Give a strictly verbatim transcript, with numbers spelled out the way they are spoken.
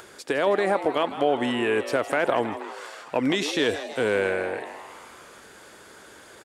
Det er jo det her program, hvor vi tager fat om, om niche... Øh